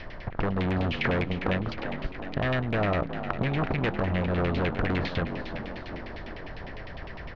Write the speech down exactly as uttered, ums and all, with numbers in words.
when the wheels strike and things. And uh, you can get the hang of those, they're pretty simple.